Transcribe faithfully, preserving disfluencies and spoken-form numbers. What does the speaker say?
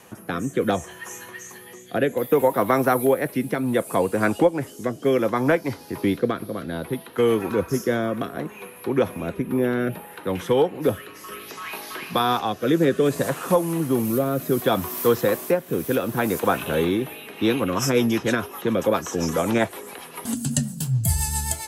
tám triệu đồng. Ở đây có tôi có cả vang Jaguar S chín trăm nhập khẩu từ Hàn Quốc này, vang cơ là vang next này, thì tùy các bạn, các bạn là thích cơ cũng được, thích uh, bãi cũng được, mà thích uh, dòng số cũng được. Và ở clip này tôi sẽ không dùng loa siêu trầm, tôi sẽ test thử chất lượng âm thanh để các bạn thấy tiếng của nó hay như thế nào. Xin mời các bạn cùng đón nghe.